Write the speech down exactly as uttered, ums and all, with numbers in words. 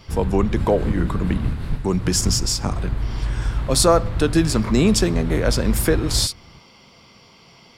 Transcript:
for hvordan det går i økonomien, hvordan businesses har det. Og så det er ligesom den ene ting, ikke? Altså en fælles